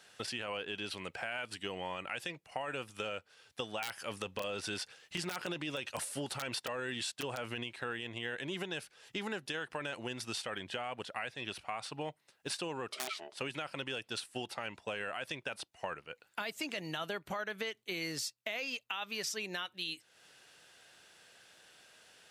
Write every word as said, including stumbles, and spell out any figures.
Let's see how it is when the pads go on. I think part of the the lack of the buzz is he's not going to be like a full-time starter. You still have Vinny Curry in here. And even if even if Derek Barnett wins the starting job, which I think is possible, it's still a rotation. So he's not going to be like this full-time player. I think that's part of it. I think another part of it is, A, obviously not the